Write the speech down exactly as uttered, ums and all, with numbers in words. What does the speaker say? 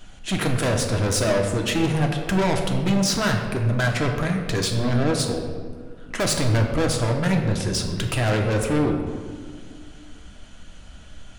She confessed to herself that she had too often been slack in the matter of practice and rehearsal, trusting her personal magnetism to carry her through.